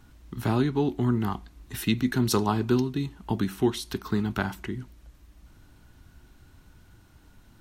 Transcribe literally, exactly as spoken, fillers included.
Valuable or not, if he becomes a liability, I'll be forced to clean up after you.